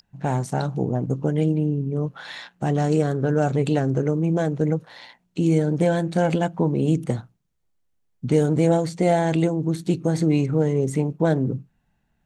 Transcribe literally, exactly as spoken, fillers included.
casa, jugando con el niño, paladeándolo, arreglándolo, mimándolo. ¿Y de dónde va a entrar la comidita? ¿De dónde va usted a darle un gustico a su hijo de vez en cuando?